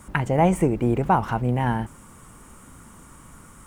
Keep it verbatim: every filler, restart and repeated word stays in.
อาจจะได้สื่อดีหรือเปล่าครับนินา